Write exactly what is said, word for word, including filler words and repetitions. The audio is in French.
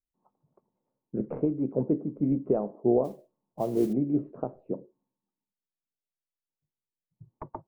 Le crédit compétitivité emploi en est l'illustration.